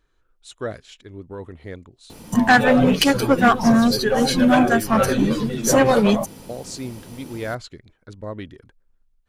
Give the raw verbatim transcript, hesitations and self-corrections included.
scratched and with broken handles. Avenue quatre-vingt-onze du Régiment d'Infanterie, zéro huit. All seemed to mutely asking, as Bobby did,